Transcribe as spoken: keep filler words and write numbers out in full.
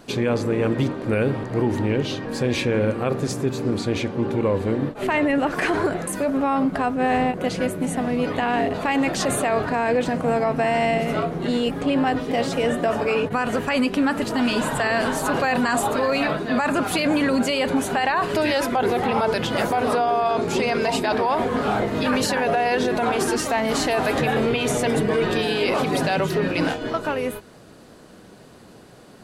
Przyjazny i ambitny również, w sensie artystycznym, w sensie kulturowym. Fajny lokal. Spróbowałam kawę, też jest niesamowita. Fajne krzesełka, różnokolorowe i klimat też jest dobry. Bardzo fajne, klimatyczne miejsce, super nastrój, bardzo przyjemni ludzie i atmosfera. Tu jest bardzo klimatycznie, bardzo przyjemne światło i mi się wydaje, że to miejsce stanie się takim miejscem zbiórki hipsterów Lublina. Lokal jest